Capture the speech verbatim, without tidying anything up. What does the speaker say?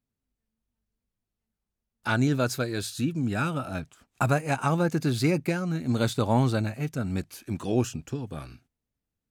Anil war zwar erst sieben Jahre alt, aber er arbeitete sehr gerne im Restaurant seiner Eltern mit, im großen Turban.